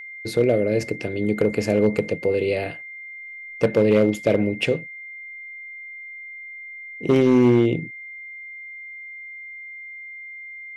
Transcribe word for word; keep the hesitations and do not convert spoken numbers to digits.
Eso la verdad es que también yo creo que es algo que te podría, te podría gustar mucho. Y